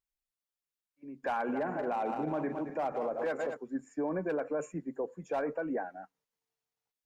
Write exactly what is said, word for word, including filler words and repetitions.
In Italia l'album ha debuttato alla terza posizione della classifica ufficiale italiana.